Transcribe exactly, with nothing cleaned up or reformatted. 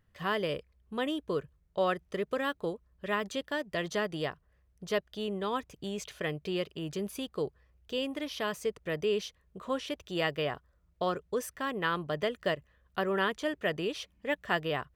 मेघालय, मणिपुर और त्रिपुरा को राज्य का दर्जा दिया, जबकि नॉर्थ ईस्ट फ़्रंटियर एजेंसी को केंद्र शासित प्रदेश घोषित किया गया और उसका नाम बदल कर अरुणाचल प्रदेश रखा गया।